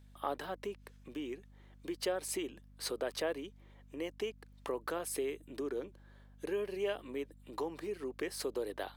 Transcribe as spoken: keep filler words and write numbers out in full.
ᱟᱫᱫᱷᱟᱛᱢᱤᱠ, ᱵᱤᱨ, ᱵᱤᱪᱟᱨᱥᱤᱞ, ᱥᱚᱫᱟᱪᱟᱨᱤ, ᱱᱮᱛᱤᱠ, ᱯᱨᱚᱜᱽᱜᱟ ᱥᱮ ᱫᱩᱨᱟᱹᱝ ᱨᱟᱹᱲ ᱨᱮᱭᱟᱜ ᱢᱤᱫ ᱜᱚᱢᱵᱷᱤᱨ ᱨᱩᱯᱮ ᱥᱚᱫᱚᱨ ᱮᱫᱟ ᱾